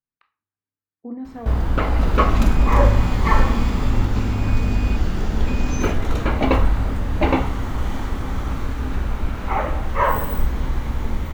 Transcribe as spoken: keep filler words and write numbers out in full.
Una segona.